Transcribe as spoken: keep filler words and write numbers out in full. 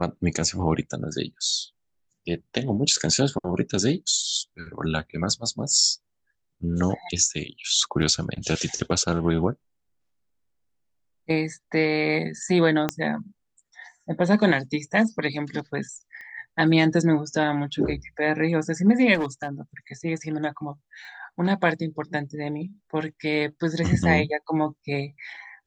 Ma- Mi canción favorita no es de ellos. Eh, tengo muchas canciones favoritas de ellos, pero la que más, más, más no es de ellos, curiosamente. ¿A ti te pasa algo igual? Este, sí, bueno, o sea, me pasa con artistas, por ejemplo, pues a mí antes me gustaba mucho Katy Perry, o sea, sí me sigue gustando porque sigue siendo una como una parte importante de mí, porque pues gracias a Ujú. ella como que